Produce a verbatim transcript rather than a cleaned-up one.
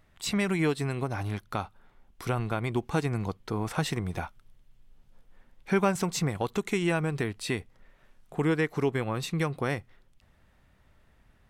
치매로 이어지는 건 아닐까 불안감이 높아지는 것도 사실입니다. 혈관성 치매 어떻게 이해하면 될지 고려대 구로병원 신경과의